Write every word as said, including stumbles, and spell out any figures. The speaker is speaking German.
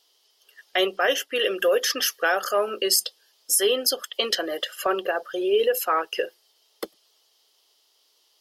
Ein Beispiel im deutschen Sprachraum ist "Sehnsucht Internet" von Gabriele Farke.